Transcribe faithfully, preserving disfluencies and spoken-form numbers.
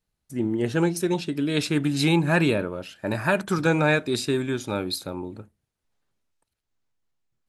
diyeyim, yaşamak istediğin şekilde yaşayabileceğin her yer var. Yani her türden hayat yaşayabiliyorsun abi İstanbul'da.